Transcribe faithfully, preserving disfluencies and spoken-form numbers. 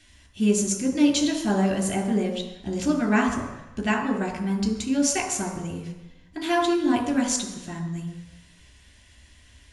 He is as good-natured a fellow as ever lived, a little of a rattle, but that will recommend him to your sex, I believe. And how do you like the rest of the family?"